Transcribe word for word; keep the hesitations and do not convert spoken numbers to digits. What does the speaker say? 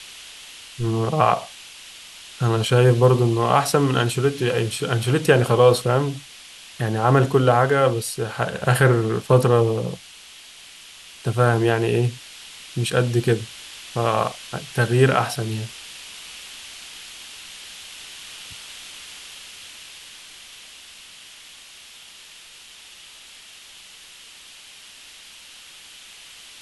آه، انا شايف برضو انه احسن من انشيلوتي. أنش- انشيلوتي يعني خلاص فاهم، يعني عمل كل حاجة، بس ح- اخر فترة انت فاهم يعني ايه، مش قد كده، فالتغيير احسن يعني.